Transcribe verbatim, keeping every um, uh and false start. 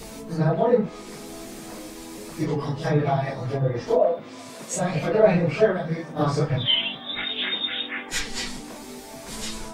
that morning, people complained about it on January fourth, saying if I go ahead and clear it, I'll also